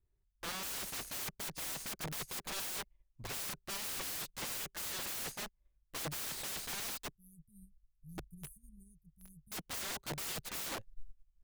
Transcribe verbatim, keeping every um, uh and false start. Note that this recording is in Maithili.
कृषि लोक पार्टी प्रमुख दल छल।